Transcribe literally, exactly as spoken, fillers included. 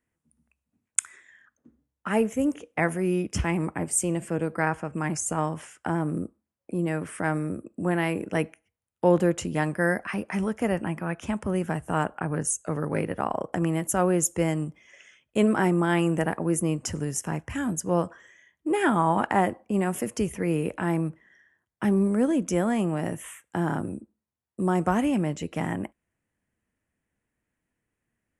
I think every time I've seen a photograph of myself, um, you know, from when I like older to younger, I, I look at it and I go, I can't believe I thought I was overweight at all. I mean, it's always been in my mind that I always need to lose five pounds. Well, now at, you know, fifty-three, I'm, I'm really dealing with, um, my body image again.